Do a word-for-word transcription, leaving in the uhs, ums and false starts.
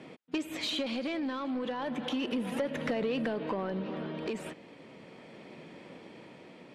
इस शहरे नामुराद की इज्जत करेगा कौन? इस